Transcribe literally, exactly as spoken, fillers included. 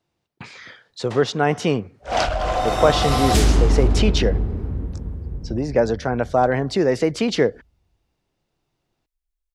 So verse nineteen, they question Jesus. They say, teacher. So these guys are trying to flatter him too. They say, teacher,